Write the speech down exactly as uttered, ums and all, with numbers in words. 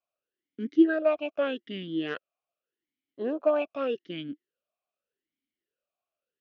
浮き輪投げ体験や大声体験